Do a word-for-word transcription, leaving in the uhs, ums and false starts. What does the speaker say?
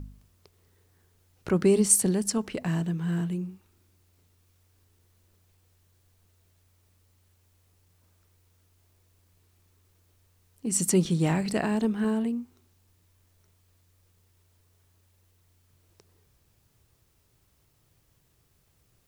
Probeer eens te letten op je ademhaling. Is het een gejaagde ademhaling?